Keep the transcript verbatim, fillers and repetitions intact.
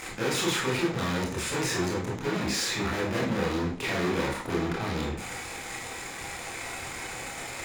Ursus recognized the faces of the police who had that morning carried off Gwynplaine.